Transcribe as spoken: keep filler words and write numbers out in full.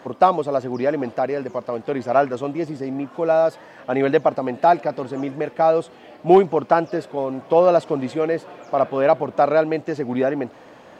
Aportamos a la seguridad alimentaria del departamento de Risaralda. Son dieciséis mil coladas a nivel departamental, catorce mil mercados muy importantes con todas las condiciones para poder aportar realmente seguridad alimentaria.